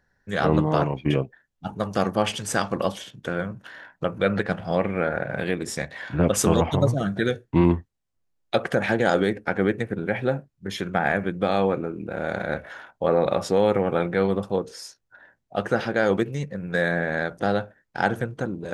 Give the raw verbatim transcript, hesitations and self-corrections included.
يعني يا قعدنا بتاع نهار ابيض. قعدنا بتاع اربعة وعشرين ساعة في القطر، انت فاهم؟ لا بجد كان حوار آه، غلس يعني. لا بس بغض بصراحة. النظر عن كده، امم. اكتر حاجة عجبت- عجبتني في الرحلة مش المعابد بقى ولا ال- آه، ولا الآثار ولا الجو ده خالص. اكتر حاجة عجبتني ان آه، بتاع ده، عارف انت